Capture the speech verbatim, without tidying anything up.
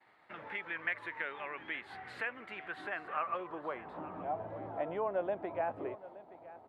of people in Mexico are obese. seventy percent are overweight. Yeah. And you're an Olympic athlete.